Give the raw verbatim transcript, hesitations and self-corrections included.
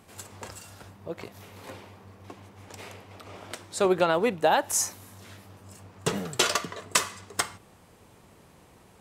Okay. So we're gonna whip that.